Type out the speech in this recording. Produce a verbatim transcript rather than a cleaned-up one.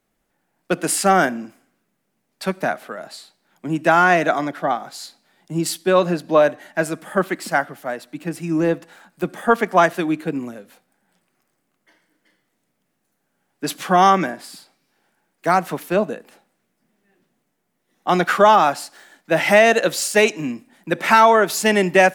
But the Son took that for us when he died on the cross. And he spilled his blood as the perfect sacrifice because he lived the perfect life that we couldn't live. This promise, God fulfilled it. On the cross, the head of Satan, the power of sin and death